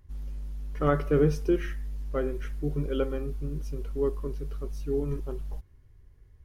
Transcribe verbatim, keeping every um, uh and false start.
Charakteristisch bei den Spurenelementen sind hohe Konzentrationen an